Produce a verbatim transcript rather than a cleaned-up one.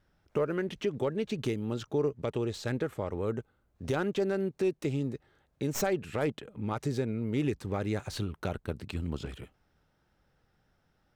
ٹورنامنٹٕچ گۄڈٕنِچہِ گیمہِ منٛز کوٚر بطور سینٹر فاروٲرڈ دھیان چندن تہٕ تہنٛدۍ اِن سایڈ رایٹ مارتھینزن مِلِتھ واریاہ اصل کارکردٕگی ہُنٛد مظٲہرٕ۔